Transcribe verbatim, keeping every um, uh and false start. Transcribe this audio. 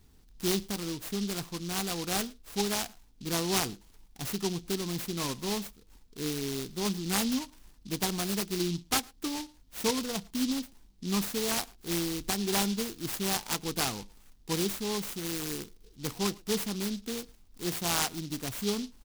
que esta reducción de la jornada laboral fuera gradual, así como usted lo mencionó, dos, eh, dos y un año, de tal manera que el impacto sobre las pymes no sea eh, tan grande y sea acotado. Por eso se dejó expresamente esa indicación